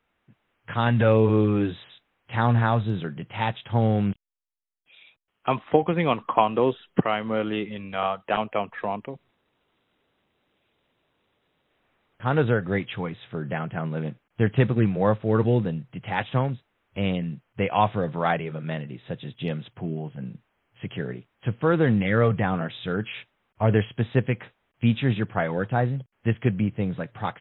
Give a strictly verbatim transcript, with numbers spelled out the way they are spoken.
condos, townhouses, or detached homes? I'm focusing on condos, primarily in uh, downtown Toronto. Condos are a great choice for downtown living. They're typically more affordable than detached homes, and they offer a variety of amenities such as gyms, pools, and security. To further narrow down our search, are there specific features you're prioritizing? This could be things like proximity